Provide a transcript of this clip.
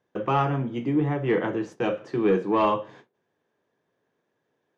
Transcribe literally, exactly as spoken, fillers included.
the bottom, you do have your other stuff too as well.